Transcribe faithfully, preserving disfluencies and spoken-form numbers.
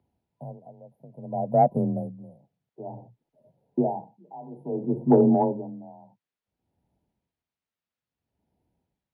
I'm, I'm not thinking about that in right now. Yeah. Yeah. Obviously, just way more than... Uh,